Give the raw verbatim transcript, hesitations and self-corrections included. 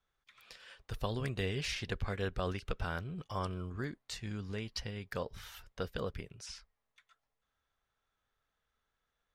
The following day she departed Balikpapan en route to Leyte Gulf, the Philippines.